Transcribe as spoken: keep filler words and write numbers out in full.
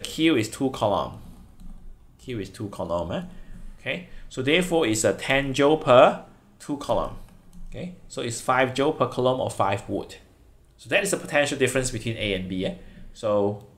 Q is two coulomb. Q is two coulomb. Eh? Okay, so therefore it's a ten joule per two coulomb. Okay, so it's five joule per coulomb or five watt. So that is the potential difference between A and B. Eh? So